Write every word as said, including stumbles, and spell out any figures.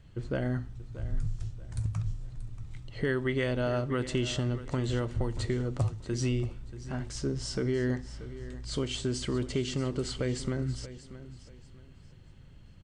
there. Here we get a rotation of zero point zero four two about the Z axis. So here switch this to rotational displacements.